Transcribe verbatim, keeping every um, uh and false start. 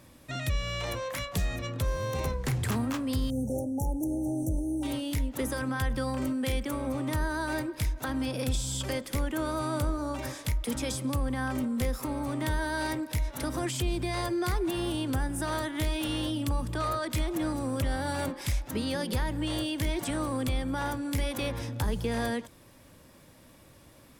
تو میده منی، بذار مردم بدونن غم عشق تو رو تو چشمونم بخونن. تو خورشید منی، من ذره‌ای محتاج نورم. بیا گرمی به جون من بده اگر